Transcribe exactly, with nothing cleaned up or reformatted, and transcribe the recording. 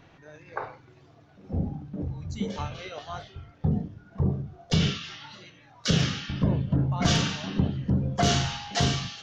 人有五季糖也有花猪。 花